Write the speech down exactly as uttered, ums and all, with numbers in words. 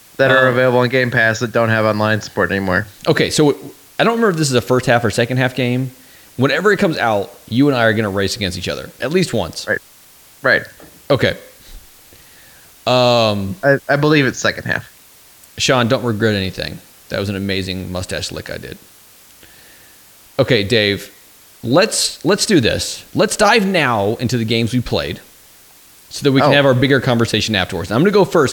that are um, available on Game Pass that don't have online support anymore. Okay, so I don't remember if this is a first half or second half game. Whenever it comes out, you and I are going to race against each other at least once. Right. Right. Okay. Um, I, I believe it's second half. Sean, don't regret anything. That was an amazing mustache lick I did. Okay, Dave, let's let's do this. Let's dive now into the games we played so that we can oh. have our bigger conversation afterwards. I'm going to go first